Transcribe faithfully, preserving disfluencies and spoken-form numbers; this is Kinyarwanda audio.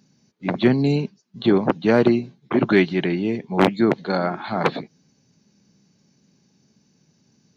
ibyo ni byo byari birwegereye mu buryo bwa hafi